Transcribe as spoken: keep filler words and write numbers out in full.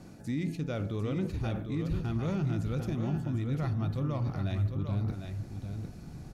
دی که در دوران تبعید همراه حضرت امام خمینی رحمت الله علیه بودند.